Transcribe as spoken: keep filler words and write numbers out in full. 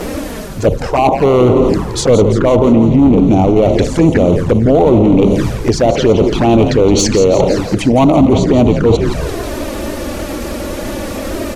the proper sort of governing unit now we have to think of, the moral unit, is actually of a planetary scale. If you want to understand it, it goes